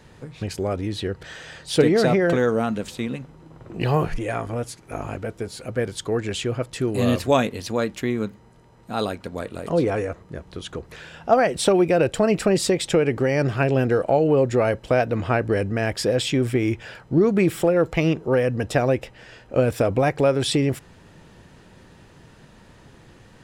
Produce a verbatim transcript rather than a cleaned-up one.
Makes it a lot easier. So Sticks you're up here clear around the ceiling. Oh yeah, well, that's. Oh, I bet that's. I bet it's gorgeous. You'll have to. And uh, it's white. It's a white tree with. I like the white lights. Oh yeah, yeah, yeah. That's cool. All right, so we got a twenty twenty-six Toyota Grand Highlander all-wheel drive Platinum Hybrid Max S U V, ruby flare paint red metallic, with uh, black leather seating.